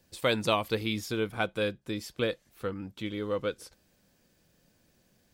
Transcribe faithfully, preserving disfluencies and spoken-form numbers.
his friends after he's sort of had the, the split from Julia Roberts.